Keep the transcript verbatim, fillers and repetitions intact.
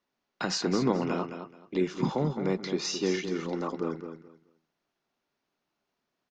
À ce moment-là, les Francs mettent le siège devant Narbonne.